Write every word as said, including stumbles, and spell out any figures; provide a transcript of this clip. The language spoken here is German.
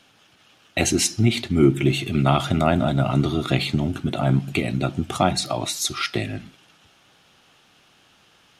Es ist nicht möglich, im Nachhinein eine andere Rechnung mit einem geänderten Preis auszustellen.